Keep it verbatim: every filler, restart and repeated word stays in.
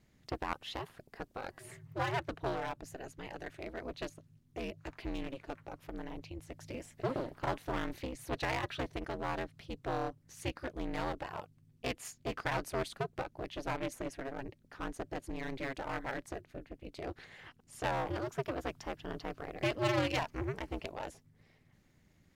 devout chef cookbooks. Well, I have the polar opposite as my other favorite, which is a, a community cookbook from the nineteen sixties Ooh. Called Farm Feasts, which I actually think a lot of people secretly know about. It's a crowdsourced cookbook, which is obviously sort of a concept that's near and dear to our hearts at Food fifty-two. So, and it looks like it was like typed on a typewriter. It literally, yeah, mm-hmm, I think it was.